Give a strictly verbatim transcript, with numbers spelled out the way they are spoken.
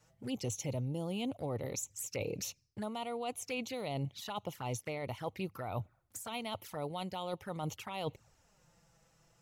We just hit a million orders stage. No matter what stage you're in, Shopify's there to help you grow. Sign up for a one dollar per month trial